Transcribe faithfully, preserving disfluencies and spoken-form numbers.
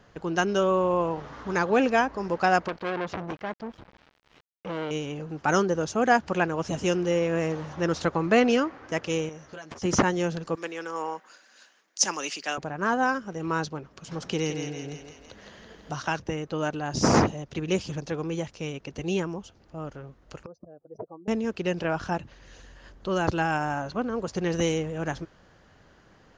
secundando una huelga convocada por todos los sindicatos, eh, un parón de dos horas por la negociación de, de nuestro convenio, ya que durante seis años el convenio no se ha modificado para nada. Además, bueno, pues nos quieren bajarte todas las eh, privilegios, entre comillas, que, que teníamos por, por, por este convenio. Quieren rebajar todas las, bueno, cuestiones de horas